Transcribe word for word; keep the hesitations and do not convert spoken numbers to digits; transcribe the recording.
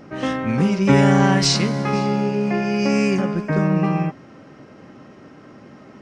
मेरी आशिकी अब तुम